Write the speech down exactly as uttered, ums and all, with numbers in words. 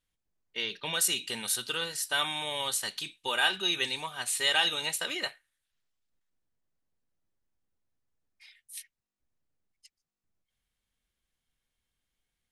Eh, ¿cómo así? ¿Que nosotros estamos aquí por algo y venimos a hacer algo en esta vida?